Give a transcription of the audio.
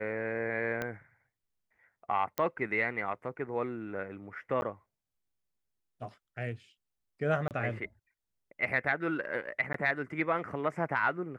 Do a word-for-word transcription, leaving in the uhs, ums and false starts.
آه، اعتقد يعني اعتقد هو ال- المشترى. صح، عايش. كده احنا تعادل. ماشي. احنا تعادل احنا تعادل، تيجي بقى نخلصها تعادل.